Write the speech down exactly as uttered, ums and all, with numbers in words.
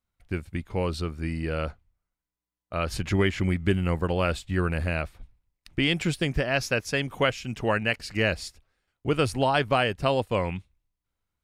because of the uh, uh, situation we've been in over the last year and a half. Be interesting to ask that same question to our next guest. With us live via telephone